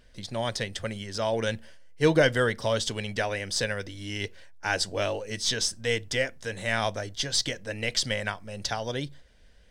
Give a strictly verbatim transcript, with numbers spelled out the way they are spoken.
He's nineteen, twenty years old, and he'll go very close to winning Dally M Centre of the Year as well. It's just their depth and how they just get the next man up mentality.